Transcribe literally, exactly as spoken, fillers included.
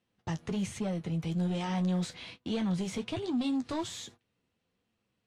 Patricia, de treinta y nueve años. Ella nos dice, ¿qué alimentos